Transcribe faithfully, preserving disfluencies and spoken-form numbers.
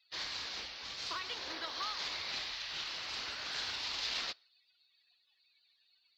Finding through the hall.